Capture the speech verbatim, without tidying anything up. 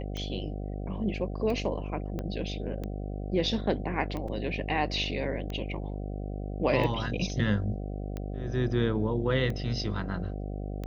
听。然后你说歌手的话，可能就是也是很大众的，就是 Ed Sheeran 这种，我也听。哦，对对对，我我也挺喜欢他的。